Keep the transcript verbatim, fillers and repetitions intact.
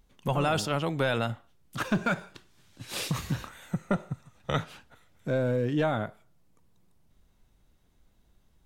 Mogen oh. luisteraars ook bellen? uh, ja...